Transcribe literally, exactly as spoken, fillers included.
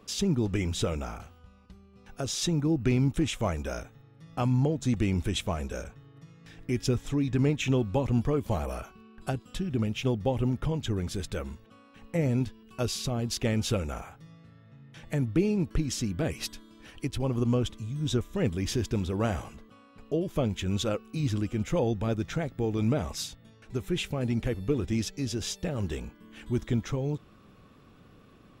single beam sonar, a single beam fish finder, a multi-beam fish finder. It's a three-dimensional bottom profiler, a two-dimensional bottom contouring system, and a side scan sonar. And being P C-based, it's one of the most user-friendly systems around. All functions are easily controlled by the trackball and mouse. The fish finding capabilities is astounding, with controls